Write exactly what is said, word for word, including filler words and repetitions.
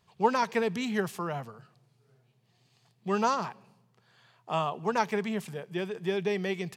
We're not going to be here forever. We're not. Uh, we're not going to be here for that. The other, the other day, Megan